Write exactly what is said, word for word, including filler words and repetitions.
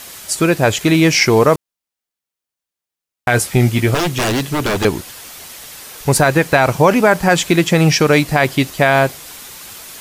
دستور تشکیل یک شورا از فیلمگیری‌های جدید رو داده بود. مصدق در حالی بر تشکیل چنین شورایی تاکید کرد